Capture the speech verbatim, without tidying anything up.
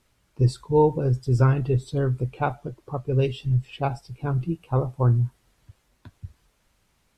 The school was designed to serve the Catholic population of Shasta County, California.